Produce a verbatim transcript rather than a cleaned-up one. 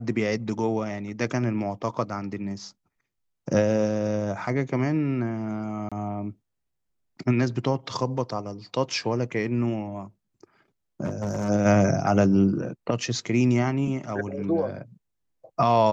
بيعد جوه، يعني ده كان المعتقد عند الناس. أه حاجة كمان، أه الناس بتقعد تخبط على التاتش ولا كأنه أه على التاتش سكرين يعني، او ال- الموضوع اه